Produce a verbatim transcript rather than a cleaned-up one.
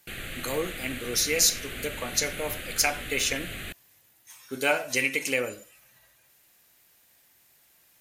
Gould and Brosius took the concept of exaptation to the genetic level.